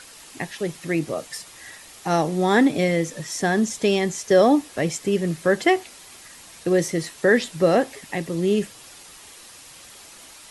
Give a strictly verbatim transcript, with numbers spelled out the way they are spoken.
actually three books. Uh, one is A Sun Stands Still by Steven Furtick. It was his first book, I believe,